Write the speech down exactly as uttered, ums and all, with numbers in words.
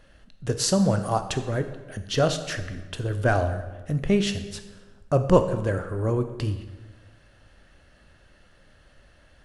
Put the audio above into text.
that someone ought to write a just tribute to their valor and patience, a book of their heroic deed.